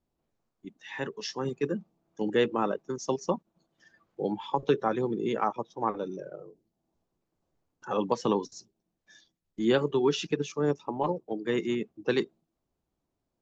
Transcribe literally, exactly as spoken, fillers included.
يتحرقوا شويه كده، تقوم جايب معلقتين صلصه وقوم حاطط عليهم الايه، حاططهم على ال- على البصله والزيت، ياخدوا وش كده شويه يتحمروا، وقوم جاي ايه دلق